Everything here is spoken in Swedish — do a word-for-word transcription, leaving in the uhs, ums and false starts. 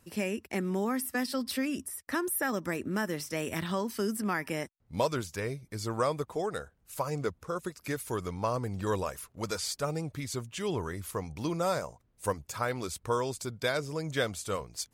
cake, and more special treats. Come celebrate Mother's Day at Whole Foods Market. Mother's Day is around the corner. Find the perfect gift for the mom in your life with a stunning piece of jewelry from Blue Nile. From timeless pearls to dazzling gemstones,